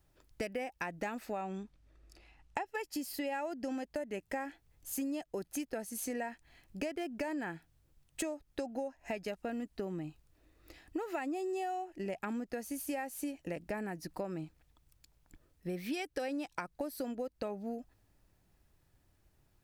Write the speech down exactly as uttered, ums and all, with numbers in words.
te ɖe Adamfoa ŋu. Eƒe tsi sueawo dometɔ ɖeka si nye Oti tɔsisi la ge ɖe Ghana tso Togo ɣedzeƒe nutome. Nuvãnyenyewo le ametɔsisia si le Ghana dukɔ me. Vevietɔe nye Akosombo tɔʋu.